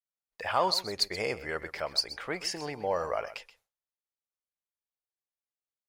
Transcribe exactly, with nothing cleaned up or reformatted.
The housemate's behavior becomes increasingly more erratic.